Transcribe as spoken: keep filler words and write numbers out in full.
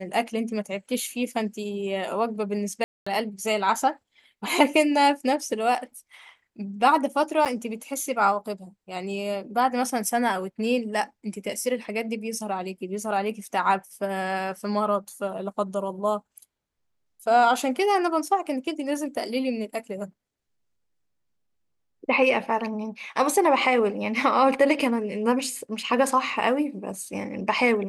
الأكل أنتِ ما تعبتيش فيه، فأنتِ وجبة بالنسبة على قلبِك زي العسل، ولكنها في نفس الوقت بعد فترة أنتِ بتحسّي بعواقبها، يعني بعد مثلًا سَنة أو اتنين لأ، أنتِ تأثير الحاجات دي بيظهر عليكِ، بيظهر عليكِ في تعب، في في مرض، في لا قدّر الله، فعشان كده أنا بانصحِك إنِّك أنتِ لازم تقللي من الأكل ده. دي حقيقة فعلًا يعني. أنا بُصّي أنا باحاول يعني آه قُلت لِك أنا إن ده مش س مش حاجة صح أوي، بس يعني باحاول